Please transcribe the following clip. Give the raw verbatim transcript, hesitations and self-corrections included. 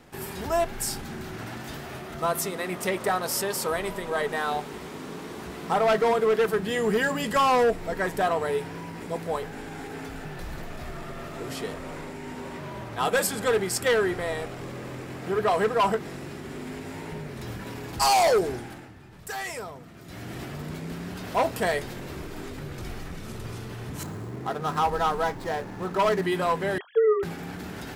Flipped. Not seeing any takedown assists or anything right now. How do I go into a different view? Here we go. That guy's dead already. No point. Oh, shit. Now, this is going to be scary, man. Here we go. Here we go. Oh! Damn! Okay. I don't know how we're not wrecked yet. We're going to be, though, very...